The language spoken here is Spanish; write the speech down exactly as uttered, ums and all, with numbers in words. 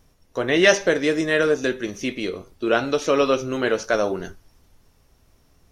Con ellas perdió dinero desde el principio, durando solo dos números cada una.